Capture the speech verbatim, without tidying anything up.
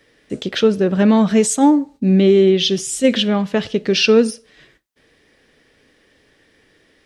C'est quelque chose de vraiment récent, mais je sais que je vais en faire quelque chose